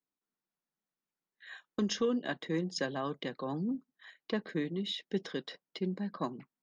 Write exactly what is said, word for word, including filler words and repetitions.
Und schon ertönt sehr laut der Gong, der König betritt den Balkon.